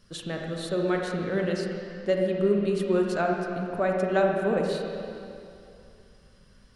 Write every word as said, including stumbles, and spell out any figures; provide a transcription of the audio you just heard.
The Smet was so much in earnest that he boomed these words out in quite a loud voice.